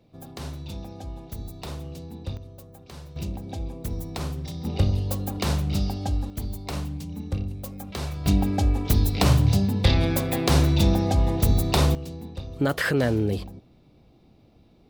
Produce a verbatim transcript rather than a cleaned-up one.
Натхненний.